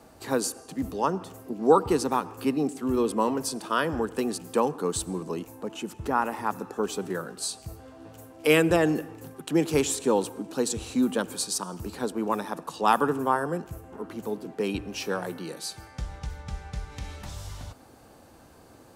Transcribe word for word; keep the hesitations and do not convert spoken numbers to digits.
Because to be blunt, work is about getting through those moments in time where things don't go smoothly, but you've got to have the perseverance. And then communication skills we place a huge emphasis on because we want to have a collaborative environment where people debate and share ideas.